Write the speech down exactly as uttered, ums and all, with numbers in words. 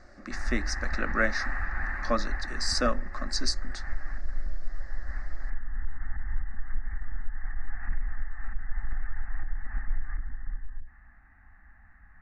be fixed by calibration, because it is so consistent.